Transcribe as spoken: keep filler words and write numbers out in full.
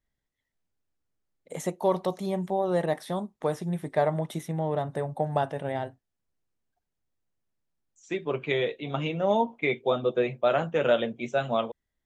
Ese corto tiempo de reacción puede significar muchísimo durante un combate real. Sí, porque imagino que cuando te disparan te ralentizan o algo.